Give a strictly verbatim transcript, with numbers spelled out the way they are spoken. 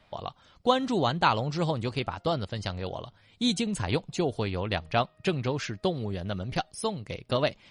我了。关注完大龙之后，你就可以把段子分享给我了，一经采用就会有两张郑州市动物园的门票送给各位。